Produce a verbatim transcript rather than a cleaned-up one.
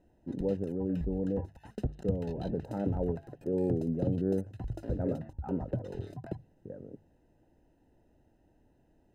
wasn't really doing it. So at the time, I was still younger. Like I'm not, I'm not that old. Yeah, man.